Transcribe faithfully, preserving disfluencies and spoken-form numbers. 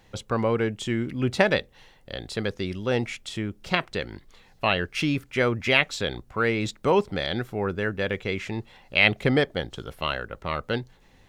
was promoted to lieutenant and Timothy Lynch to captain. Fire Chief Joe Jackson praised both men for their dedication and commitment to the fire department.